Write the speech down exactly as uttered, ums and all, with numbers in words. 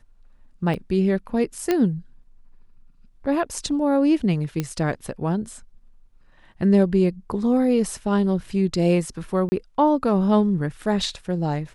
Might be here quite soon. Perhaps tomorrow evening if he starts at once. And there'll be a glorious final few days before we all go home refreshed for life.